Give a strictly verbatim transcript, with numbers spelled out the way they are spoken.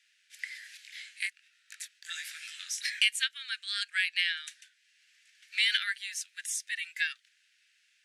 It's really fucking close. It's up on my blog right now. Man argues with spitting goat.